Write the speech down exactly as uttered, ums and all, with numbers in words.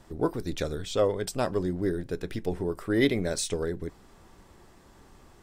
work with each other, so it's not really weird that the people who are creating that story would